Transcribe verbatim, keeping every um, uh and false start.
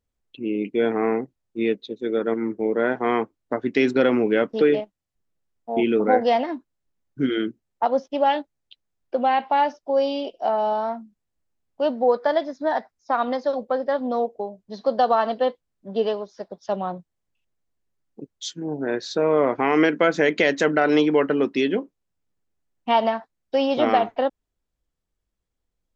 ठीक है हाँ। ये अच्छे से गर्म हो रहा है, हाँ काफी तेज गर्म हो गया अब तो ठीक ये। है। हो, फील हो रहा हो है। गया ना। हम्म। अब उसके बाद तुम्हारे पास कोई आ, कोई बोतल है जिसमें अ- सामने से ऊपर की तरफ नोक हो, जिसको दबाने पे गिरे उससे कुछ सामान। अच्छा ऐसा। हाँ मेरे पास है, केचप डालने की बोतल होती है जो। है ना। तो ये जो हाँ। बैटर